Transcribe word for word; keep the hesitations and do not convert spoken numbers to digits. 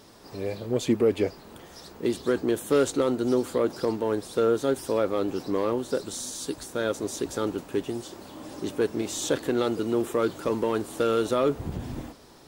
Yeah, and what's he bred you? He's bred me a first London North Road Combine Thurso, five hundred miles. That was six thousand six hundred pigeons. He's bred me second London North Road Combine Thurso.